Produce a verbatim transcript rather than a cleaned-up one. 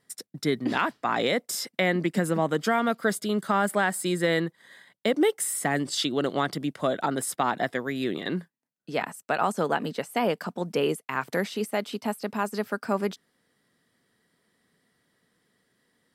did not buy it. And because of all the drama Christine caused last season, it makes sense she wouldn't want to be put on the spot at the reunion. Yes, but also let me just say, a couple days after she said she tested positive for COVID,